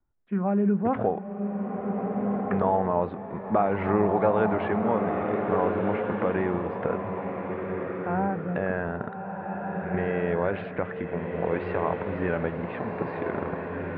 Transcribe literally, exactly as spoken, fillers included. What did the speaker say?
Tu vas aller le voir? Pro. Non, malheureusement. Bah, je le regarderai de chez moi, mais malheureusement, je peux pas aller au stade. Ah, d'accord. Euh, mais ouais, j'espère qu'ils vont réussir à briser la malédiction parce que